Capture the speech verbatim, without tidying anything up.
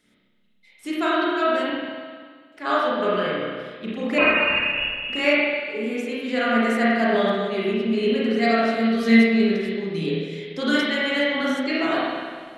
Se fala do problema, causa o problema. E por quê? Porque em Recife, geralmente, nessa época do ano, chovia vinte milímetros e agora chovendo duzentos milímetros por dia. Tudo isso devido às mudanças climáticas.